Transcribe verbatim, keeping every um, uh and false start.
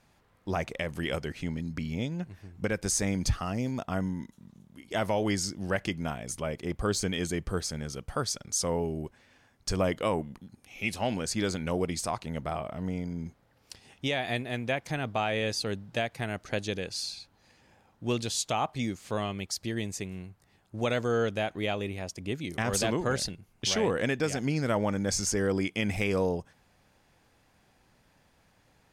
like every other human being. Mm-hmm. But at the same time, I'm, I've always recognized like a person is a person is a person. So to like, oh, he's homeless, he doesn't know what he's talking about. I mean, yeah. And, and that kind of bias or that kind of prejudice will just stop you from experiencing whatever that reality has to give you. Absolutely. Or that person. Sure. Right? And it doesn't yeah. mean that I want to necessarily inhale